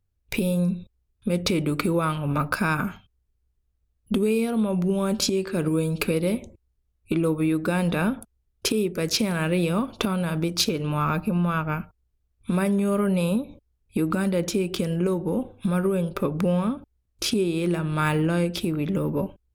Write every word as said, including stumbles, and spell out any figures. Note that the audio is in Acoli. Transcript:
piny me tedo ki wango makar. Dwero ma bunga tye ka rweny kwede i lobo Uganda tye i pacent aryo ton abicel mwaka ki mwaka, ma nyuto ni Uganda tye i kin lobo ma rweny pa bunga tye iye lamal loyo ki i wi lobo.